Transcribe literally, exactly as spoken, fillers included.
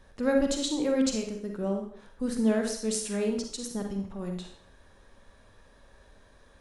The repetition irritated the girl, whose nerves were strained to snapping point.